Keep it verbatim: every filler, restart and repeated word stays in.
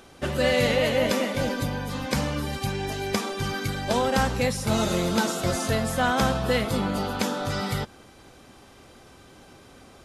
Ora che sono rimasto senza te.